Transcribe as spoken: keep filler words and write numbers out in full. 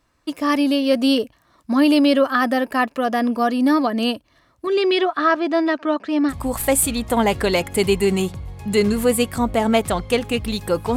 अधिकारीले यदि मैले मेरो आधार कार्ड प्रदान गरिनँ भने उनले मेरो आवेदनलाई प्रक्रियामा Facilitant la collecte des données. De nouveaux écrans permettent en quelques clics au